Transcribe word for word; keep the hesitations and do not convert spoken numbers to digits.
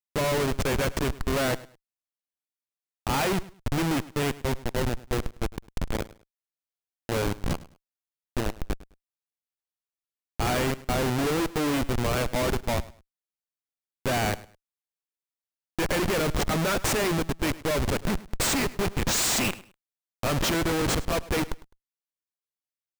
forward and say that's incorrect. I really think Oklahoma was I I really believe in my heart of hearts that, and again, I'm, I'm not saying that the Big twelve is like, see if we can see. I'm sure there was some updates